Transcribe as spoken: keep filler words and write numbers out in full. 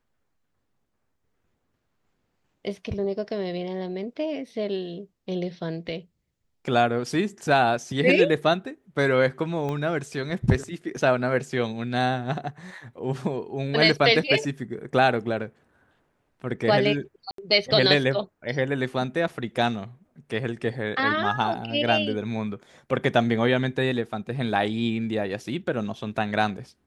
Es que lo único que me viene a la mente es el elefante. Claro, sí, o sea, sí es el ¿Sí? elefante, pero es como una versión específica, o sea, una versión, una, u- un ¿Una elefante especie? específico, claro, claro, porque es ¿Cuál es? el, es el, ele- Desconozco. es el elefante africano, que es el que es el, el Ah, más ok. ah, grande del mundo, porque también obviamente hay elefantes en la India y así, pero no son tan grandes.